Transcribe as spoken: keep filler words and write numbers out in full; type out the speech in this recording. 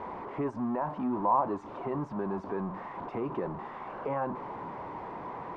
His nephew Lot, his kinsman, has been taken. And